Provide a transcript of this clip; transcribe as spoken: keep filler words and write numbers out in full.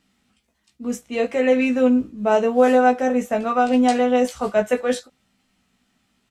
Guztiok elebidun, badugu elebakar izango bagina legez jokatzeko eskubidea.